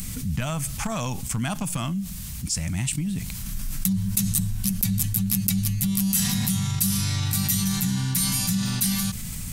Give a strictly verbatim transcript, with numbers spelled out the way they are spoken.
Dove Pro from Epiphone and Sam Ash Music.